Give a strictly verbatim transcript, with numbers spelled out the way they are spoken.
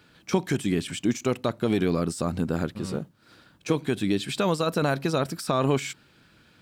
Çok kötü geçmişti. üç dört dakika veriyorlardı sahnede herkese. Hmm. Çok kötü geçmişti ama zaten herkes artık sarhoş.